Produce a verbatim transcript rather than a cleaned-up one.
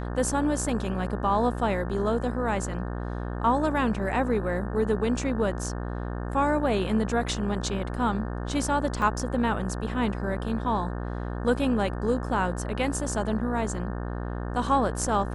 The sun was sinking like a ball of fire below the horizon. All around her, everywhere, were the wintry woods. Far away in the direction whence she had come, she saw the tops of the mountains behind Hurricane Hall, looking like blue clouds against the southern horizon. The hall itself